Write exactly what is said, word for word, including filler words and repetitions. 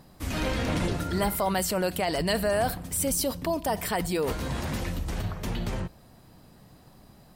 L'information locale à neuf heures, c'est sur Pontac Radio.